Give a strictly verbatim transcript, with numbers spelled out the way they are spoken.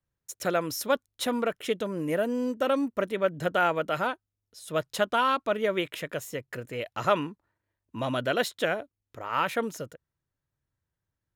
स्थलं स्वच्छं रक्षितुं निरन्तरं प्रतिबद्धतावतः स्वच्छतापर्यवेक्षकस्य कृते अहं, मम दलश्च प्राशंसत्।